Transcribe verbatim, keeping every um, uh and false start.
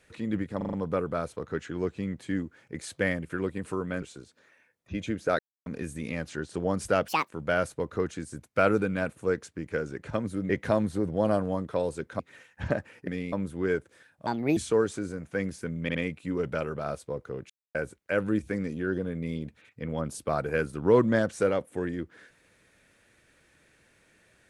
looking to become a better basketball coach, you're looking to expand, if you're looking for mentors, teach hoops dot com is the answer. It's the one-stop shop for basketball coaches. It's better than Netflix because it comes with it comes with one-on-one calls. It comes, it comes with um, resources and things to make you a better basketball coach. It has everything that you're going to need in one spot. It has the roadmap set up for you.